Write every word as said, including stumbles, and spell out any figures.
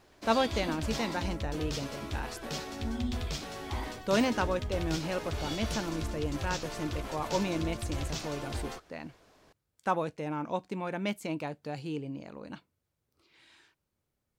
Tavoitteena on siten vähentää liikenteen päästöjä. Toinen tavoitteemme on helpottaa metsänomistajien päätöksentekoa omien metsiensä hoidon suhteen. Tavoitteena on optimoida metsien käyttöä hiilinieluina.